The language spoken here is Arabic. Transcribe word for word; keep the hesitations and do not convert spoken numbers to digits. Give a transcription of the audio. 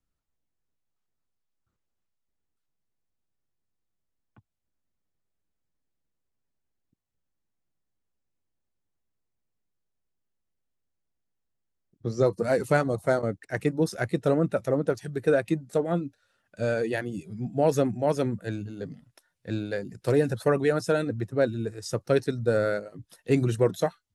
بالظبط، أي- فاهمك فاهمك اكيد. بص، اكيد طالما انت طالما انت بتحب كده، اكيد طبعا. آه يعني معظم معظم ال- ال- ال- الطريقه اللي انت بتتفرج بيها مثلا بتبقى السبتايتل ده انجلش برضو، صح؟